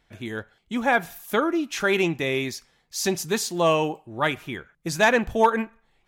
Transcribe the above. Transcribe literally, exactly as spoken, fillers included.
here, you have thirty trading days since this low right here. Is that important?